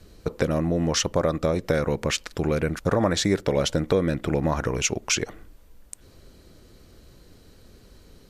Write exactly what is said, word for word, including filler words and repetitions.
Tavoitteena on muun muassa parantaa Itä-Euroopasta tulleiden romanisiirtolaisten toimeentulomahdollisuuksia.